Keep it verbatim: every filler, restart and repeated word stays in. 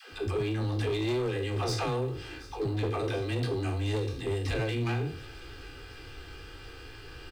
Después vino Montevideo el año pasado con un departamento, una unidad de bienestar animal.